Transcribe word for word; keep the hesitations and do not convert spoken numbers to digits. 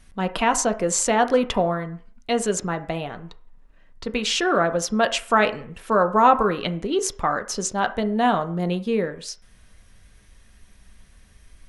My cassock is sadly torn, as is my band. To be sure, I was much frightened, for a robbery in these parts has not been known many years.